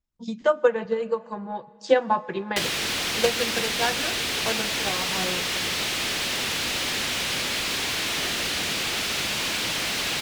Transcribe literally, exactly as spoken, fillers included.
Poquito, pero yo digo como, ¿quién va primero? ¿Los empresarios o los trabajadores?